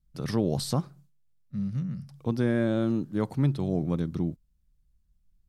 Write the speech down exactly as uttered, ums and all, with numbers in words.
rosa. Mm-hmm. Och det, jag kommer inte ihåg vad det beror.